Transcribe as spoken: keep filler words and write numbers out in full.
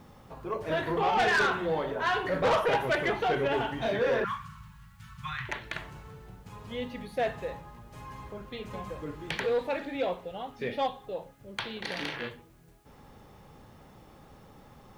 Però è probabile che muoia. Ancora, basta questo scello è vero. Vai. dieci più sette. Colpito. Colpito. Devo fare più di otto, no? Sì. diciotto. Colpito. Sì.